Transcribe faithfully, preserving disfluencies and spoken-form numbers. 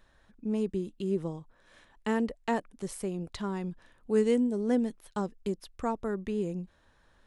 may be evil, and at the same time, within the limits of its proper being,